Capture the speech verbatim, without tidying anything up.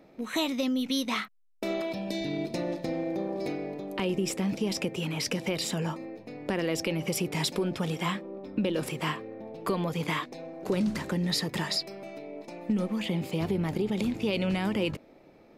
mujer de mi vida. Hay distancias que tienes que hacer solo, para las que necesitas puntualidad, velocidad, comodidad. Cuenta con nosotros. Nuevo Renfe Ave Madrid-Valencia en una hora y...